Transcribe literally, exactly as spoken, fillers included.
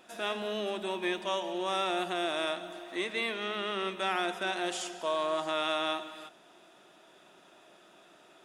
ثمود بطغواها إذ انبعث أشقاها